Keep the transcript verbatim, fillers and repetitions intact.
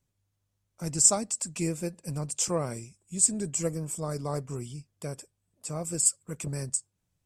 I decided to give it another try, using the Dragonfly library that Tavis recommends.